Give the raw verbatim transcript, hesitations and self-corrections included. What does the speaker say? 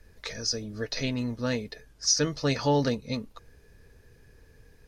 As a retaining blade, simply holding ink.